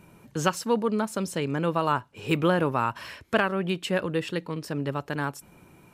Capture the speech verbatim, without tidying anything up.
Za svobodna jsem se jmenovala Hiblerová. Prarodiče odešli koncem devatenáctého